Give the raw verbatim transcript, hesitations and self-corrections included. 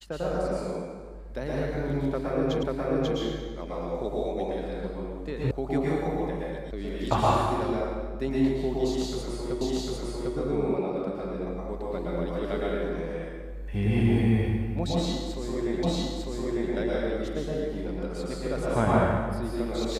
したら、その大学に行った途中、途中がまあ高校みたいなところで、工業高校みたいな、そういう技術的な電気工技士とか、そういった技術とか、そういった部分を学んだためで、こことかに割り振られるので、もしそういうふうに、もしそういうふうに大学に行きたいというふうになったら、それプラス追加の試験